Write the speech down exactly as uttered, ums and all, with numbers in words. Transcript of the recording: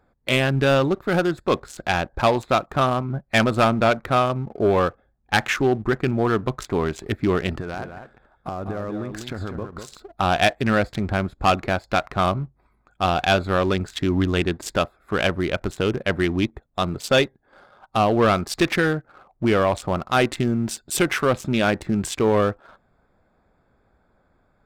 And uh, look for Heather's books at Powell's dot com, Amazon dot com, or actual brick-and-mortar bookstores if you're into that. Uh, there uh, are there links, links to her to books, her books. Uh, at interesting times podcast dot com, uh, as there are links to related stuff for every episode every week on the site. Uh, we're on Stitcher. We are also on iTunes. Search for us in the iTunes store.